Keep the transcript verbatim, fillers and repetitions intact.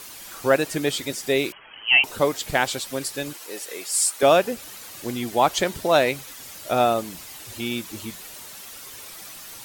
Credit to Michigan State. Coach Cassius Winston is a stud. When you watch him play, um, he he